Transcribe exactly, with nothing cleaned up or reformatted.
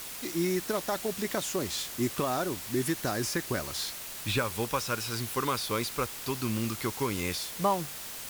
e tratar complicações. E, claro, evitar as sequelas. Já vou passar essas informações para todo mundo que eu conheço. Bom,